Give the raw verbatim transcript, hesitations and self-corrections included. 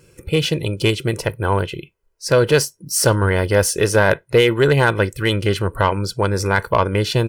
Patient engagement technology. So just summary, I guess, is that they really had like three engagement problems. One is lack of automation,